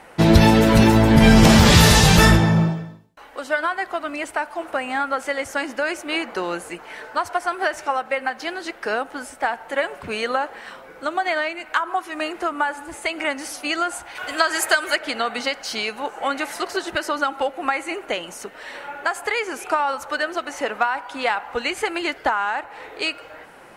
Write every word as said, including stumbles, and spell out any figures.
O Jornal da Economia está acompanhando as eleições de dois mil e doze. Nós passamos pela Escola Bernardino de Campos, está tranquila. No Moneyline há movimento, mas sem grandes filas. Nós estamos aqui no Objetivo, onde o fluxo de pessoas é um pouco mais intenso. Nas três escolas, podemos observar que há polícia militar e